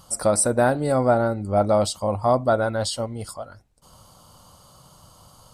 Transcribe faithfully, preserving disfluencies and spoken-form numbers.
از کاسه در میآورند و لاشخورها بدنش را میخورند.